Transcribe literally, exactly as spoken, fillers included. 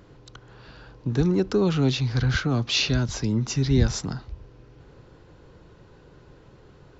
Да мне тоже очень хорошо общаться интересно